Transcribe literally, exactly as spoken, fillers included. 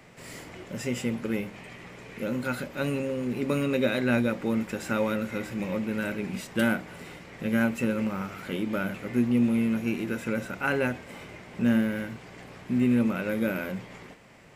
Kasi syempre, ang, ang ibang nag-aalaga po, nagsasawa na sa mga ordinaryong isda. Naghahanap sila ng mga kakaiba. Katulad niyo mo yung nakikita sila sa alat na hindi nila maalagaan.